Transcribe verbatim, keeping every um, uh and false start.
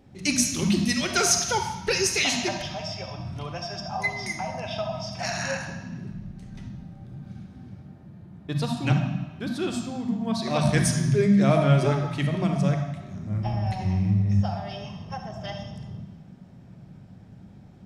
Mit X drücke ich den Untersknopf. PlayStation. Kein Scheiß hier unten, nur das ist aus. Eine Chance. Jetzt sagst du. Na? Jetzt sagst du, du machst irgendwas. Ach, jetzt bin ich. Ja, na, sag, okay, warte mal, dann sag. Okay. Äh, sorry.